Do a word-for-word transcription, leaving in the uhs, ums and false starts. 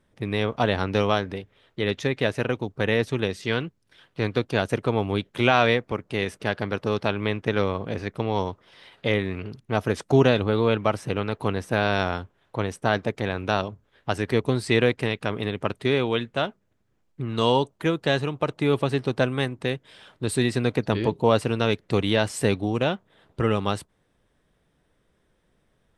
tiene Alejandro Valde. Y el hecho de que ya se recupere de su lesión, siento que va a ser como muy clave porque es que va a cambiar totalmente lo, ese como el, la frescura del juego del Barcelona con esta, con esta alta que le han dado. Así que yo considero de que en el, cam- en el partido de vuelta no creo que va a ser un partido fácil totalmente. No estoy diciendo que Sí. tampoco va a ser una victoria segura, pero lo más